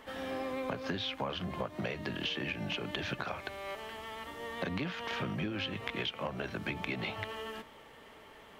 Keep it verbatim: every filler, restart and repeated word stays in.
But this wasn't what made the decision so difficult. A gift for music is only the beginning.